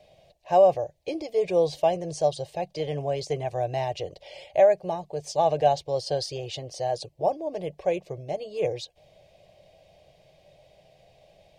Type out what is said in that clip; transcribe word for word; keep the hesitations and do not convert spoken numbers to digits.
However, individuals find themselves affected in ways they never imagined. Eric Mock with Slava Gospel Association says one woman had prayed for many years